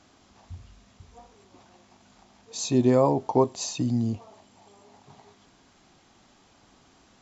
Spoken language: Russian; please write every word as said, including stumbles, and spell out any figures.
сериал кот синий